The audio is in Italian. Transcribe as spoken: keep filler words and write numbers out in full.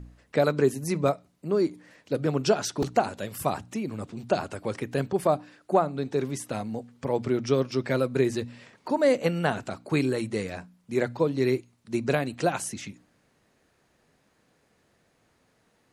Calabrese, Ziba, noi l'abbiamo già ascoltata, infatti, in una puntata qualche tempo fa, quando intervistammo proprio Giorgio Calabrese. Come è nata quella idea di raccogliere dei brani classici